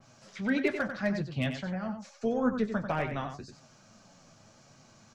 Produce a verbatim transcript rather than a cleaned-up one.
three different kinds of cancer now, four different diagnoses.